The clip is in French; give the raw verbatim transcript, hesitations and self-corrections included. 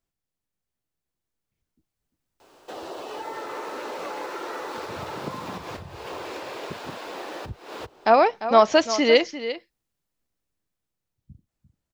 Ah ouais? Non, ça stylé.